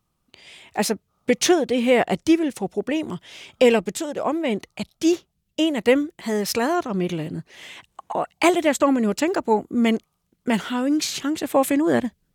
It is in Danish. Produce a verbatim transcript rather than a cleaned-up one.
Altså, betød det her, at de ville få problemer, eller betød det omvendt, at de, en af dem, havde sladret om et eller andet? Og alt det der står man jo og tænker på, men man har jo ingen chance for at finde ud af det.